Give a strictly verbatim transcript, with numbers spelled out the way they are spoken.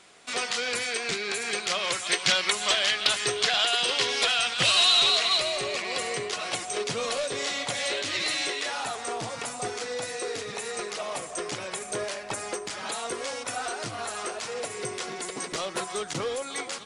लौट कर मैं न जाऊंगा झोली में लिया मोहम्मद लौट कर मैं न जाऊंगा दर्द झोली